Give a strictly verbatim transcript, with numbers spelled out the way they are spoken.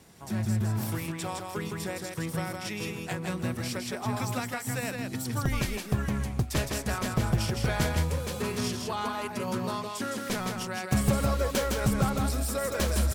Free talk, free text, free five G, and they'll never shut you off. Cause like I said, it's free. Text now, got your back. Nationwide, no long-term contract. But all the nervous dollars and service.